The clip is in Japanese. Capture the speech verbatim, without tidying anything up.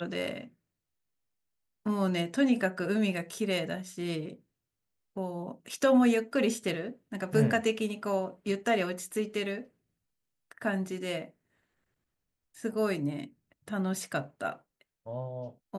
ので、もうね、とにかく海が綺麗だし、こう、人もゆっくりしてる。なんか文化はい。的にこう、ゆったり落ち着いてる感じで、すごいね、楽しかった。ああ。